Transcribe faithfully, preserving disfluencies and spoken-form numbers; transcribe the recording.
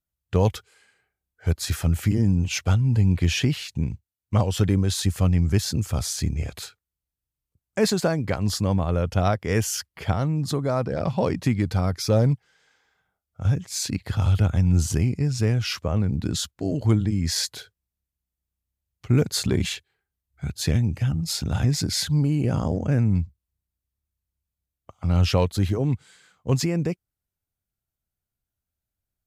Dort hört sie von vielen spannenden Geschichten. Außerdem ist sie von dem Wissen fasziniert. Es ist ein ganz normaler Tag, es kann sogar der heutige Tag sein, als sie gerade ein sehr, sehr spannendes Buch liest. Plötzlich hört sie ein ganz leises Miauen. Anna schaut sich um und sie entdeckt